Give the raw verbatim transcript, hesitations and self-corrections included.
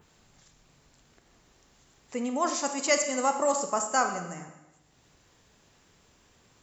ты не можешь отвечать мне на вопросы поставленные